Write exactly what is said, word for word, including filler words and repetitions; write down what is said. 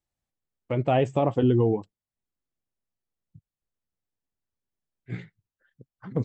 فانت عايز تعرف ايه اللي جوه.